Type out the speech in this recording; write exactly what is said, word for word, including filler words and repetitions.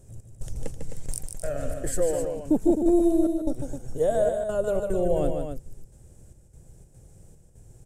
Uh, Sean. Yeah, another cool one.